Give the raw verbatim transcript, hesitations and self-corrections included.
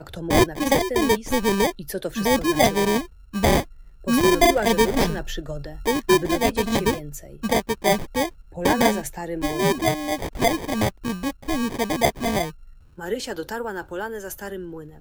Kto mógł napisać ten list i co to wszystko znaczyło? Postanowiła, że wyruszy na przygodę, aby dowiedzieć się więcej. Polana za starym młynem. Marysia dotarła na polanę za starym młynem.